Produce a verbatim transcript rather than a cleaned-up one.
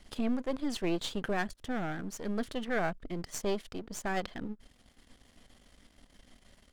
came within his reach, he grasped her arms and lifted her up into safety beside him.